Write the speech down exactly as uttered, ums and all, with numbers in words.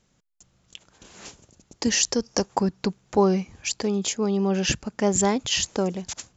ты что такой тупой что ничего не можешь показать что ли